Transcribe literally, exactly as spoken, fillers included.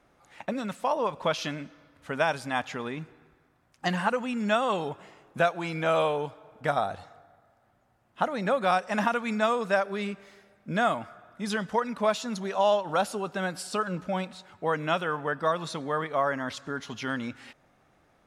And then the follow-up question for that is naturally, and how do we know that we know God? How do we know God, and how do we know that we know? These are important questions. We all wrestle with them at certain points or another, regardless of where we are in our spiritual journey.